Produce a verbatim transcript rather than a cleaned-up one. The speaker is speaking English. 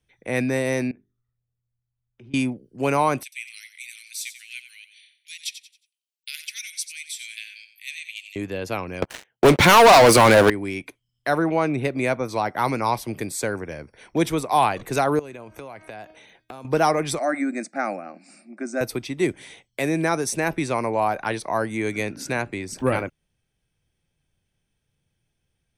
And then he went on to be like, you know, I'm a super liberal, which I try to explain to him, and maybe he knew this, I don't know. When Powwow was on every week, everyone hit me up as like, I'm an awesome conservative, which was odd because I really don't feel like that. Um, but I would just argue against Powwow because that's what you do. And then now that Snappy's on a lot, I just argue against Snappy's right. kind of.